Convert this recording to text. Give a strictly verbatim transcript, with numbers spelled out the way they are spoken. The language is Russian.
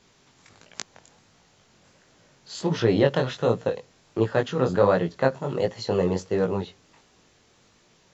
Слушай, я так что-то не хочу разговаривать. Как нам это все на место вернуть?